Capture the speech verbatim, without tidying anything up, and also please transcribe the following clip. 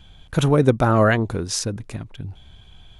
"Cut away the bower anchors," said the captain.